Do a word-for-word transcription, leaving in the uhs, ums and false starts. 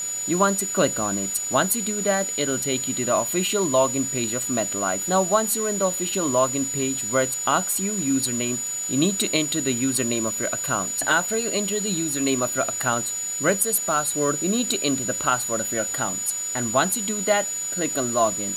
You want to click on it. Once you do that, it'll take you to the official login page of MetLife. Now once you're in the official login page where it asks you username, you need to enter the username of your account. After you enter the username of your account, where it says password, you need to enter the password of your account. And once you do that, click on login.